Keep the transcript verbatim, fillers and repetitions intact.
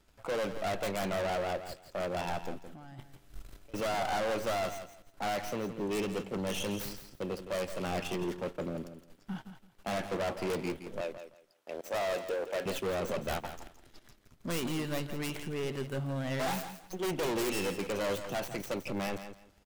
Could have, I think I know that that's why that happened. Why? Because uh, I was, uh, I accidentally deleted the permissions for this place and I actually re-put them in. Uh-huh. And I forgot to give you, like, and so I just realized that now. Wait, you, like, recreated the whole area? I actually deleted it because I was testing some commands